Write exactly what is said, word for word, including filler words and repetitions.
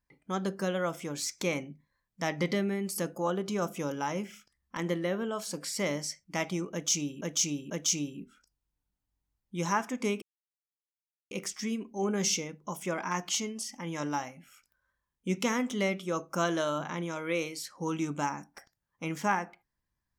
not the color of your skin, that determines the quality of your life and the level of success that you achieve, achieve, achieve. You have to take extreme ownership of your actions and your life. You can't let your color and your race hold you back. In fact,